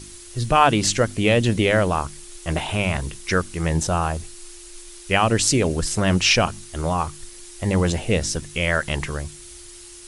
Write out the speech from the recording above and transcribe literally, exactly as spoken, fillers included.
His body struck the edge of the airlock, and a hand jerked him inside. The outer seal was slammed shut and locked, and there was a hiss of air entering.